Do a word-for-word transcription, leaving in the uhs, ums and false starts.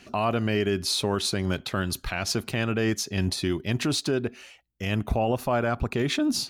automated sourcing that turns passive candidates into interested and qualified applications?